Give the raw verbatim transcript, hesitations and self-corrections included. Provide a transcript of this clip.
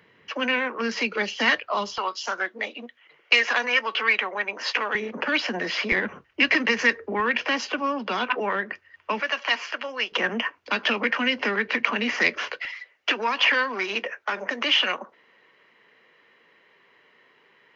Winner Lucy Grissett, also of Southern Maine, is unable to read her winning story in person this year. You can visit word festival dot org over the festival weekend, October twenty-third through twenty-sixth, to watch her read Unconditional.